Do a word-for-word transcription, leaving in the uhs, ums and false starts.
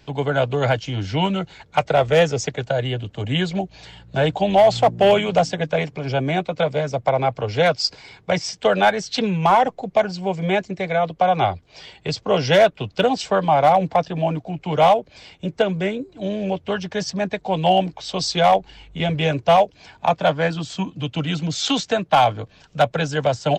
do governador Ratinho Júnior, através da Secretaria do Turismo, né, e com o nosso apoio da Secretaria de Planejamento, através da Paraná Projetos, vai se tornar este marco para o desenvolvimento integrado do Paraná. Esse projeto transformará um patrimônio cultural em também um motor de crescimento econômico, social e ambiental, através do, do turismo sustentável, da preservação